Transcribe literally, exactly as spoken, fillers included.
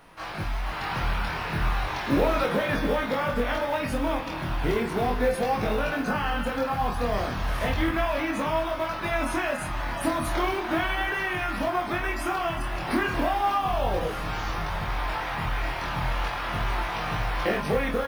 One of the greatest point guards to ever lace him up. He's walked this walk eleven times as an All-Star. And you know he's all about the assists. So Scoop, there it is for the Phoenix Suns, Chris Paul. In twenty thirteen.